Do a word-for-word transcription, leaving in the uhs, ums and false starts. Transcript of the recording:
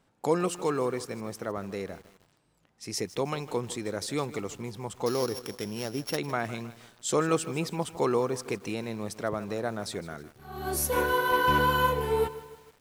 con los colores de nuestra bandera. Si se toma en consideración que los mismos colores que tenía dicha imagen son los mismos colores que tiene nuestra bandera nacional.